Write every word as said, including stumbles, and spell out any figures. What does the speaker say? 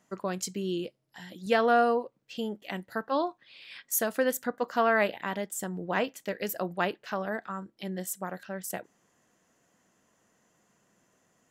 We're going to be uh, yellow, pink, and purple. So for this purple color, I added some white. There is a white color um, in this watercolor set.